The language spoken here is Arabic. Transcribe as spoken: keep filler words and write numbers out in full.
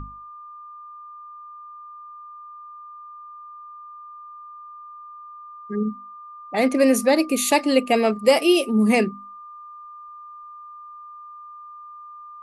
مم. يعني انت بالنسبة لك الشكل كمبدئي مهم.